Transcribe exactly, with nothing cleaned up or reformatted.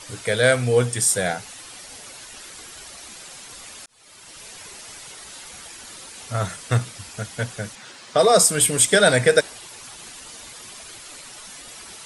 الكلام وقلت الساعة. خلاص مش مشكلة، أنا كده